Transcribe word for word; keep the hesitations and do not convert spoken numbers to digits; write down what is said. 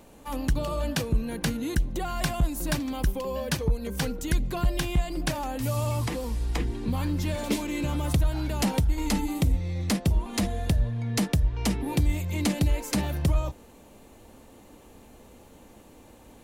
I'm going down until it die on send my photo. Ni funtika ni enda loco. Manje muri na mastandadi. We'll meet in the next life, bro.